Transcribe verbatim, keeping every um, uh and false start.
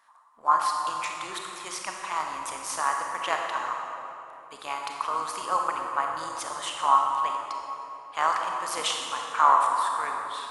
once introduced with his companions inside the projectile, began to close the opening by means of a strong plate, held in position by powerful screws.